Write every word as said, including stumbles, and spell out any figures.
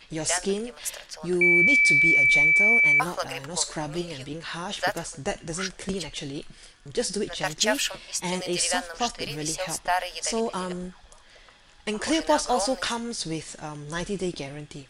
your skin, you need to be uh, gentle and not uh, you know, scrubbing and being harsh, because that doesn't clean actually. Just do it gently, and a soft cloth would really help. So um, and clear cloth also comes with um, ninety day guarantee.